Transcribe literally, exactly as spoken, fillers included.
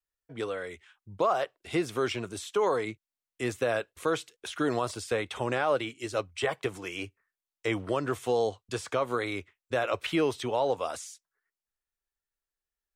vocabulary. But his version of the story is that first Scruton wants to say tonality is objectively a wonderful discovery that appeals to all of us.